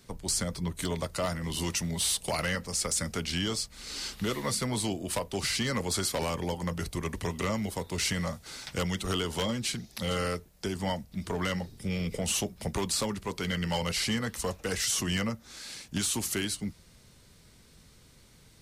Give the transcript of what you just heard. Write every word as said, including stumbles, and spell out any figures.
por cento no quilo da carne nos últimos quarenta, sessenta dias. Primeiro nós temos o, o fator China, vocês falaram logo na abertura do programa, o fator China é muito relevante, é, teve uma, um problema com, com, com produção de proteína animal na China, que foi a peste suína. Isso fez com